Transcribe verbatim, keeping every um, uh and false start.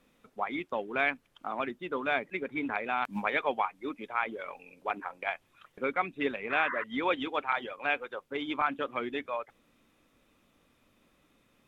軌道咧，啊，我哋知道咧呢個天體啦，唔係一個環繞住太陽運行嘅。佢今次嚟咧就繞一繞個太陽咧，佢就飛翻出去呢個。